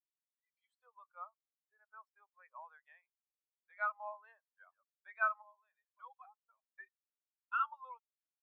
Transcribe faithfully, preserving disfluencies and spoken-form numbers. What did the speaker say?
If you still look up, the N F L still played all their games. They got them all in. Yeah. They got them all in. Nobody. I'm a little